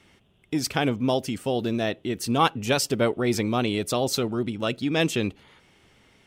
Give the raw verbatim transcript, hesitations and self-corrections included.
is kind of multifold in that it's not just about raising money. It's also, Ruby, like you mentioned,